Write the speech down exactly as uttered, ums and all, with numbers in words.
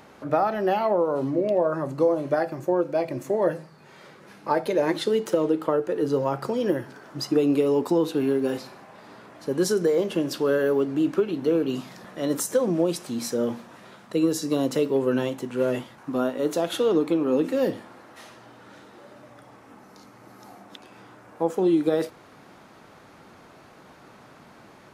about an hour or more of going back and forth, back and forth, I could actually tell the carpet is a lot cleaner. Let's see if I can get a little closer here, guys. So this is the entrance where it would be pretty dirty, and it's still moisty, so I think this is going to take overnight to dry. But it's actually looking really good. Hopefully you guys